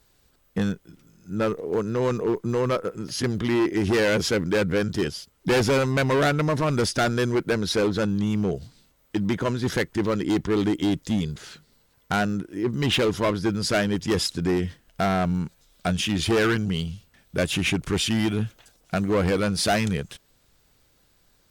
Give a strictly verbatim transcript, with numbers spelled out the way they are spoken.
In, not, no, no, no, not simply here as Seventh-day Adventists. There's a memorandum of understanding with themselves and N E M O. It becomes effective on April the eighteenth. And if Michelle Forbes didn't sign it yesterday, um, and she's hearing me, that she should proceed and go ahead and sign it.